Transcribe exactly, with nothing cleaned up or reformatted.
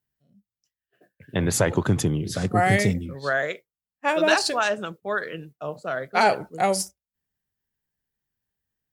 And the cycle continues. Cycle right, continues. Right. How so that's you? Why it's important. Oh, sorry. Go I, I was,